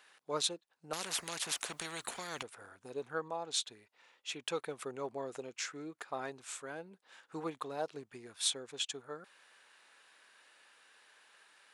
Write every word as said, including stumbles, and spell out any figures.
Was it not as much as could be required of her, that in her modesty she took him for no more than a true, kind friend, who would gladly be of service to her?